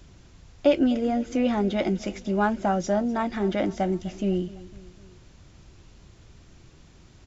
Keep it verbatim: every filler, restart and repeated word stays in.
eight million three hundred sixty one thousand nine hundred seventy three